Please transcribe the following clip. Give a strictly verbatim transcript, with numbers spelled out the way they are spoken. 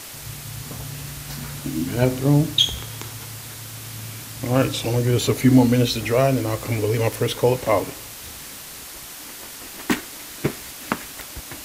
Bathroom. Alright, so I'm going to give this a few more minutes to dry, and then I'll come relieve my first coat of powder.